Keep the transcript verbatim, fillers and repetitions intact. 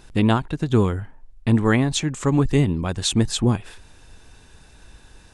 They knocked at the door and were answered from within by the smith's wife.